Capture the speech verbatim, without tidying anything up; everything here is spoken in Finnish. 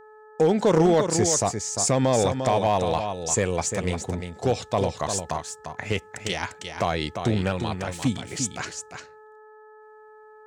Onko Ruotsissa, Ruotsissa samalla, samalla tavalla, tavalla sellaista niin kuin niin kuin kohtalokasta, kohtalokasta hetkeä tai tunnelmaa tai fiilistä? fiilistä?